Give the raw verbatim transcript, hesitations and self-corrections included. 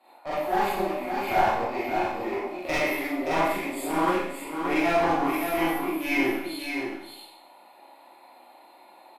Unfortunately, the faculty, faculty, and if you want to consider it, they have over fifty years.